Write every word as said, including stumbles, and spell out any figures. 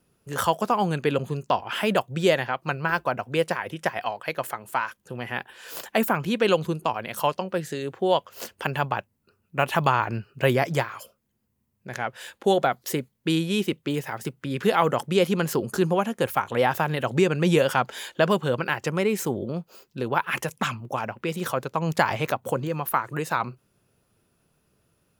คือเขาก็ต้องเอาเงินไปลงทุนต่อให้ดอกเบี้ยนะครับมันมากกว่าดอกเบี้ยจ่ายที่จ่ายออกให้กับฝั่งฝากถูกไหมฮะไอ้ฝั่งที่ไปลงทุนต่อเนี่ยเขาต้องไปซื้อพวกพันธบัตรรัฐบาลระยะยาวนะครับพวกแบบสิบปียี่สิบปีสามสิบปีเพื่อเอาดอกเบี้ยที่มันสูงขึ้นเพราะว่าถ้าเกิดฝากระยะสั้นเนี่ยดอกเบี้ยมันไม่เยอะครับแล้วเผลอๆมันอาจจะไม่ได้สูงหรือว่าอาจจะต่ำกว่าดอกเบี้ยที่เขาจะต้องจ่ายให้กับคนที่มาฝากด้วยซ้ำ